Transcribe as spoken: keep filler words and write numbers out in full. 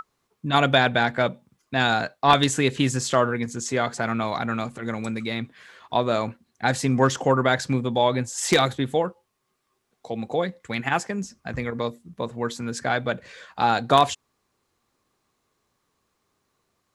not a bad backup. Uh, obviously, if he's a starter against the Seahawks, I don't know. I don't know if they're going to win the game. Although I've seen worse quarterbacks move the ball against the Seahawks before. Colt McCoy, Dwayne Haskins, I think are both both worse than this guy. But uh, Goff